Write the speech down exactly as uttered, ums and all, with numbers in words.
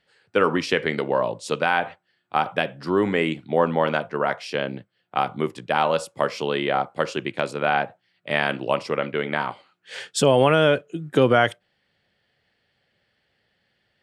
that are reshaping the world. So that uh, that drew me more and more in that direction. Uh, moved to Dallas partially uh, partially because of that, and launched what I'm doing now. So I want to go back